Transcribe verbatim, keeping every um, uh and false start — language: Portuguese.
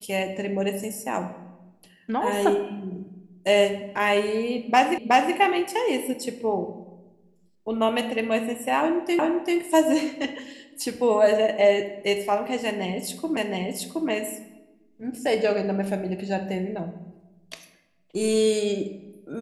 que é tremor essencial. Nossa! Aí, é, aí basi- basicamente é isso, tipo, o nome é tremor essencial e não tem, eu não tem o que fazer. Tipo, é, é- eles falam que é genético, genético, mas não sei de alguém da minha família que já teve, não. E